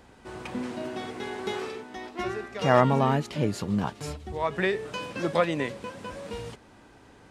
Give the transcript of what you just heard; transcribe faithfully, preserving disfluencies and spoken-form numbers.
Caramelized hazelnuts. Pour rappeler le praliné.